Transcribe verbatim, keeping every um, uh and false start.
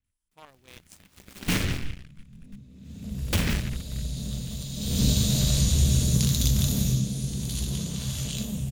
far away it seems.